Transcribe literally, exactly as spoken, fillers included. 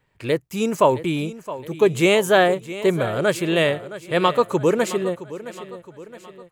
फाटल्या तीन फावटीं तुका जें जाय तें मेळनाशिल्लें हें म्हाका खबर नाशिल्लें.